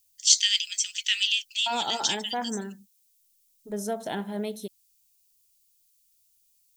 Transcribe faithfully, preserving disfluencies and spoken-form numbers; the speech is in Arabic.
تشتغلي، ما انت ممكن تعملي الاثنين اه ولا اه انت انا فاهمة. بالظبط انا فاهماكي.